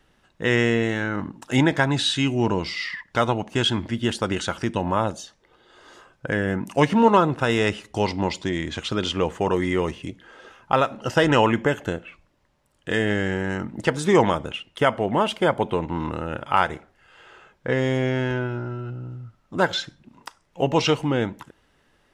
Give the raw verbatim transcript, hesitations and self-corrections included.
Ε, είναι κανείς σίγουρος κάτω από ποιες συνθήκες θα διεξαχθεί το μάτς? Ε, όχι μόνο αν θα έχει κόσμο στις Εξέδρες Λεωφόρο ή όχι, αλλά θα είναι όλοι οι παίκτες. Ε, και από τις δύο ομάδες, και από εμάς και από τον ε, Άρη. Ε, εντάξει, όπως έχουμε